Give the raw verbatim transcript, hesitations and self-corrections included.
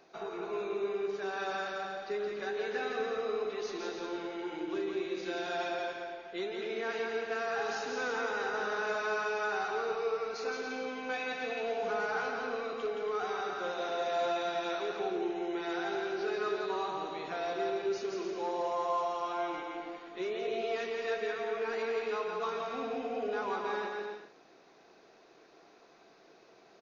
تلك إذا قسمة ضيزى إن هي إلا أسماء سميتموها أنتم وآباؤكم ما أنزل الله بها من سلطان إن يتبعون إلا الظن وما